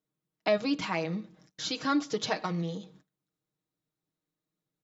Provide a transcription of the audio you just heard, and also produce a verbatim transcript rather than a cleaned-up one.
Every time, she comes to check on me.